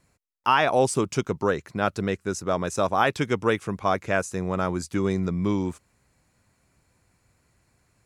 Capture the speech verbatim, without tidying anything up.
I also took a break, not to make this about myself. I took a break from podcasting when I was doing the move